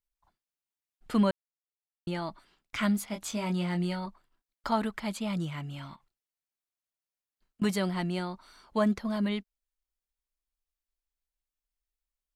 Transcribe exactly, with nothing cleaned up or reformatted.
부모여 감사치 아니하며 거룩하지 아니하며 무정하며 원통함을